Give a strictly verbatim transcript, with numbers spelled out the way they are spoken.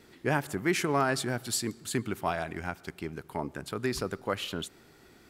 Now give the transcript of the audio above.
You have to visualize, you have to sim simplify, and you have to give the content. So these are the questions